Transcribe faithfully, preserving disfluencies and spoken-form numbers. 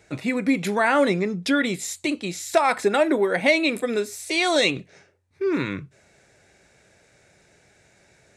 He would be drowning in dirty, stinky socks and underwear hanging from the ceiling. Hmm.